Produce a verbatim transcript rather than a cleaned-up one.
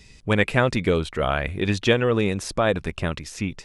When a county goes dry, it is generally in spite of the county seat.